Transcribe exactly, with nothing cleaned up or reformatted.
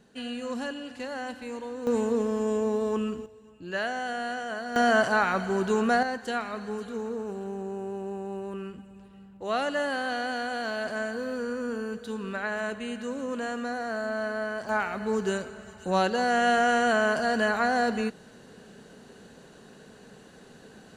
أيها الكافرون لا أعبد ما تعبدون ولا أنتم عابدون ما أعبد ولا أنا عابد